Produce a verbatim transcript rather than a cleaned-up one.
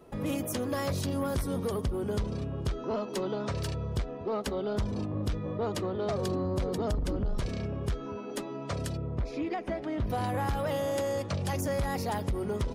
Me tonight she wants to go colo, go colo, go colo, go colo, go colo. She done take me far away, like say I shall colo.